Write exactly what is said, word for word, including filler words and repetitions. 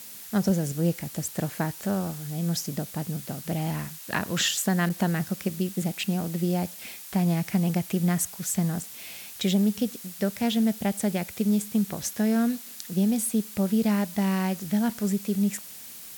No to zase bude katastrofa, to nemusí dopadnúť dobre a, a už sa nám tam ako keby začne odvíjať tá nejaká negatívna skúsenosť. Čiže my keď dokážeme pracovať aktívne s tým postojom, vieme si povyrábať veľa pozitívnych